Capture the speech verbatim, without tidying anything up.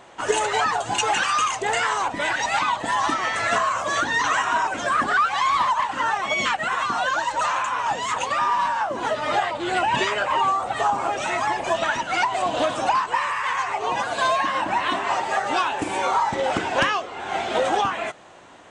Yo, what the fuck? Get out, man!